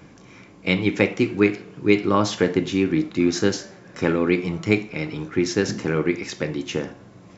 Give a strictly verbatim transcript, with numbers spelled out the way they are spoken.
An effective weight, weight loss strategy reduces caloric intake and increases calorie expenditure.